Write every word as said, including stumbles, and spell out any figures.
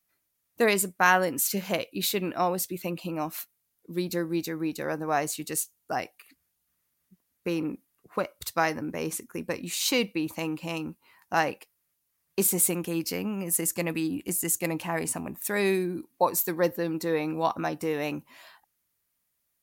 there is a balance to hit. You shouldn't always be thinking of reader, reader, reader. Otherwise, you're just like being whipped by them, basically. But you should be thinking like, is this engaging? Is this going to be, is this going to carry someone through? What's the rhythm doing? What am I doing?